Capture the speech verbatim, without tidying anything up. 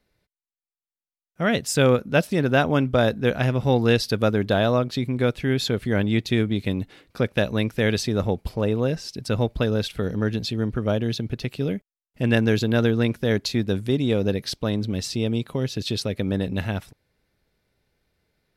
All right, so that's the end of that one, but there, I have a whole list of other dialogues you can go through. So if you're on YouTube, you can click that link there to see the whole playlist. It's a whole playlist for emergency room providers in particular. And then there's another link there to the video that explains my C M E course. It's just like a minute and a half.